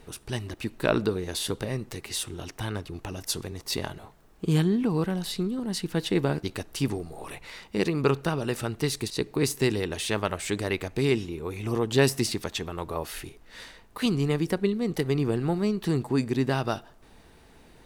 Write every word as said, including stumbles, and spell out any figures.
lo splenda più caldo e assopente che sull'altana di un palazzo veneziano. E allora la signora si faceva di cattivo umore e rimbrottava le fantesche se queste le lasciavano asciugare i capelli o i loro gesti si facevano goffi. Quindi inevitabilmente veniva il momento in cui gridava: